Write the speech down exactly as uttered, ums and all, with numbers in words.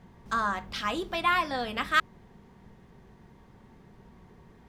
ไถไปได้เลยนะคะ